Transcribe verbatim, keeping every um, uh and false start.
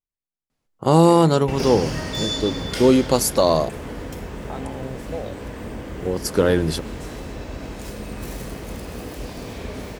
ああ、なるほど。えっと、どういうパスタあの、もう、を作られるんでしょ